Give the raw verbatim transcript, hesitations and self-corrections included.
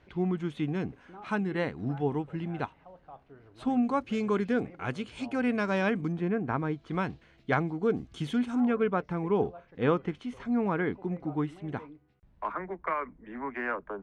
도움을 줄 수 있는 하늘의 우버로 불립니다. 소음과 비행거리 등 아직 해결해 나가야 할 문제는 남아있지만 양국은 기술 협력을 바탕으로 에어택시 상용화를 꿈꾸고 있습니다. 한국과 미국의 어떤